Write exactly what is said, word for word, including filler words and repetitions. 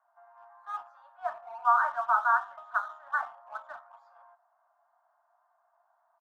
说即便国王爱德华八世尝试和英国政府协